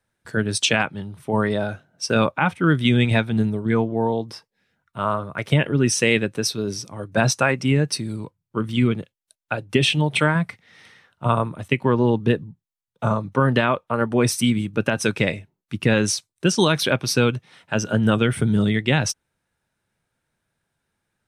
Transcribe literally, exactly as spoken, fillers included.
Curtis Chapman for you. So after reviewing Heaven in the Real World, um, I can't really say that this was our best idea to review an additional track. Um, I think we're a little bit um, burned out on our boy Stevie, but that's okay because this little extra episode has another familiar guest.